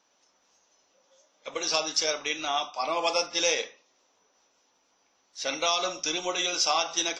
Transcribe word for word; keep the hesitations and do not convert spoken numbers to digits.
எப்படி சாதிச்சார் அப்படின்னா, பரமபதத்திலே சென்றாலும் திருமுடியில் சாத்தின